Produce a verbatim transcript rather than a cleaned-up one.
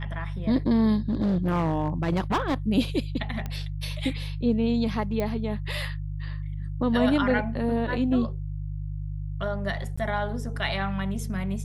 terakhir. Mm-mm, mm-mm. No, banyak banget nih ininya hadiahnya. Eh, Mamanya ber, Orang eh, tua ini tuh eh, nggak terlalu suka yang manis-manis